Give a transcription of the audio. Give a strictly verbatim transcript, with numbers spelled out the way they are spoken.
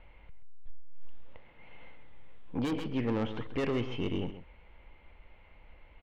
Дети девяностых, первые серии.